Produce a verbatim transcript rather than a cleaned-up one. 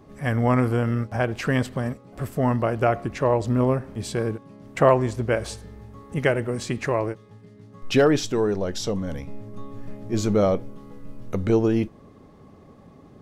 and one of them had a transplant performed by Doctor Charles Miller. He said, "Charlie's the best. You got to go see Charlie." Jerry's story, like so many, is about ability